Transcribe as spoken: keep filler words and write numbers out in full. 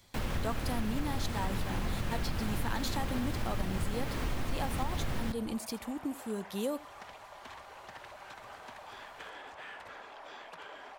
Doktor Nina Steicher hat die Veranstaltung mitorganisiert. Sie erforscht an den Instituten für Geo